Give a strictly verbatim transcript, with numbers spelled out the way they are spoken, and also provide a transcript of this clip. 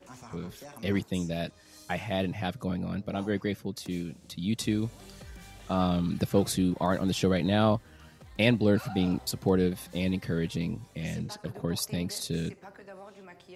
with everything that I had and have going on. But I'm very grateful to to you two, um, the folks who aren't on the show right now, and Blurred for being supportive and encouraging. And of course, thanks to